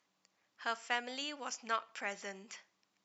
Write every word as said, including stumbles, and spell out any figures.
her family was not present